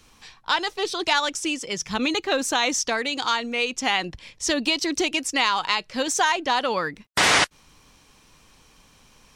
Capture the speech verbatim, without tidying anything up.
Unofficial Galaxies is coming to COSI starting on May tenth, so get your tickets now at cosi dot org.